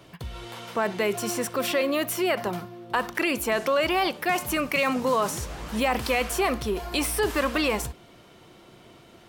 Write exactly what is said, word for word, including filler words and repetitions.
Поддайтесь искушению цветом. Открытие от L'Oréal Casting Крем Глосс. Яркие оттенки и супер блеск.